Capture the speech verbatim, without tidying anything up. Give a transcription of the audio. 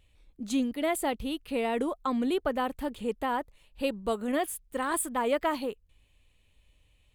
जिंकण्यासाठी खेळाडू अंमली पदार्थ घेतात हे बघणंच त्रासदायक आहे.